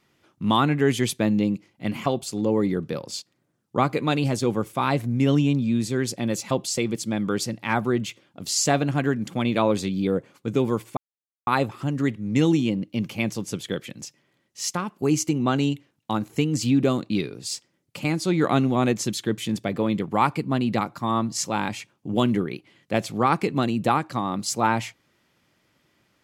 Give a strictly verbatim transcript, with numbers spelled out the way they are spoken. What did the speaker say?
monitors your spending, and helps lower your bills. Rocket Money has over five million users and has helped save its members an average of seven hundred twenty dollars a year with over five hundred million in canceled subscriptions. Stop wasting money on things you don't use. Cancel your unwanted subscriptions by going to rocketmoney.com slash Wondery. That's rocketmoney.com slash